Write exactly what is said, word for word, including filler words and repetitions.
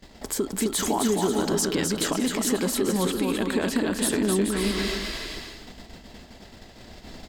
Tid. Vi tror, vi ved, hvad der sker. Vi tror, vi skal sætte os ud af vores bil og køre til at besøge nogen.